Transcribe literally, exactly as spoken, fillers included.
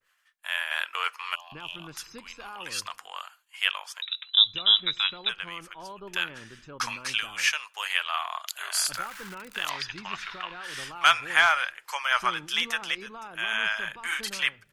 Eh, då uppmanar jag att gå in och lyssna på hela avsnittet. Darkness fell upon all the land until the ninth hour. På hela, eh, About the ninth hour, Jesus cried out with a loud voice. Men här kommer i alla fall ett litet, litet eh, utklipp